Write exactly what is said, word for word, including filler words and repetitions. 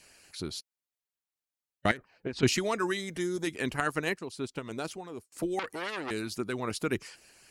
taxes. Right? And so she wanted to redo the entire financial system, and that's one of the four areas that they want to study.